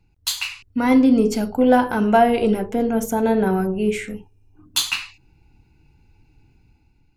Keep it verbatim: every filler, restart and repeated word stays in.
Mahindi ni chakula ambayo inapendwa sana na Wagishu.